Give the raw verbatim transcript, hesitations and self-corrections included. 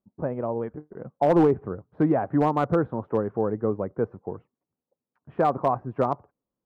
playing it all the way through. All the way through. So yeah, if you want my personal story for it, it goes like this, of course. Shadow of the Colossus dropped.